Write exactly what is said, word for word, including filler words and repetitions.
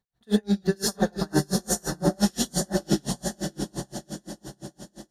deux mille deux cent quatre-vingt-dix.